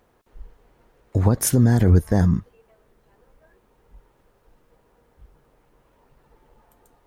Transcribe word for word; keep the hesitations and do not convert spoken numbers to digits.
What's the matter with them?